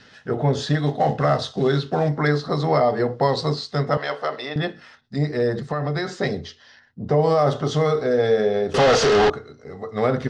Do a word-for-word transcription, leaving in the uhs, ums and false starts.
eu consigo comprar as coisas por um preço razoável, eu posso sustentar minha família de, é, de forma decente. Então, as pessoas é, falam assim, no ano que